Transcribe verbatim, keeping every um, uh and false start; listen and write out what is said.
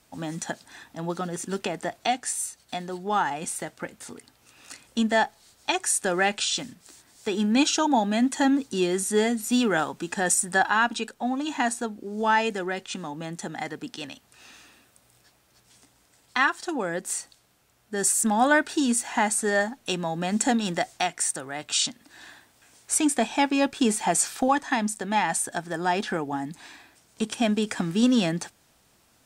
momentum, and we're going to look at the x and the y separately. In the x direction, the initial momentum is zero because the object only has the y direction momentum at the beginning. Afterwards, the smaller piece has a, a momentum in the x direction. Since the heavier piece has four times the mass of the lighter one, it can be convenient